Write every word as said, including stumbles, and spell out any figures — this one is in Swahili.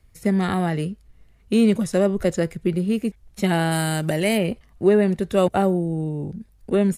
Sema awali, hii ni kwa sababu katika kipindi hiki cha balehe, wewe mtoto au, au wewe